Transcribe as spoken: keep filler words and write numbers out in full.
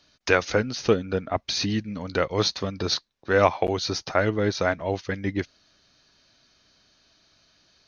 der Fenster in den Apsiden und der Ostwand des Querhauses teilweise ein aufwendige